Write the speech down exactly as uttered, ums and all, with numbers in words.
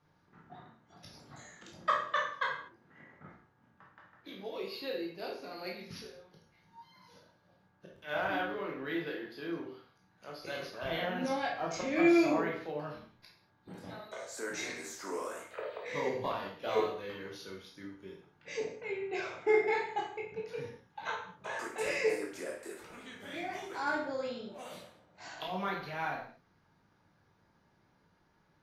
Holy shit, he does sound like he's two. Uh, everyone agrees that you're two. How sad is that? Parents are I'm sorry for him. Search and destroy. Oh my god, they are so stupid. I know, right? Protect the objective. You're ugly. Oh my god.